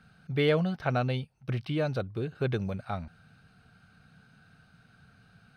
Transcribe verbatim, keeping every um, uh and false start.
बेयावनो थानानै बृति आनजादबो होदोंमोन आं।